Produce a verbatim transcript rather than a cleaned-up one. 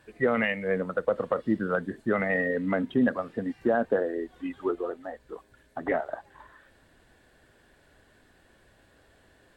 La gestione nelle novantaquattro partite della gestione mancina quando si è iniziata è di due gol e mezzo a gara.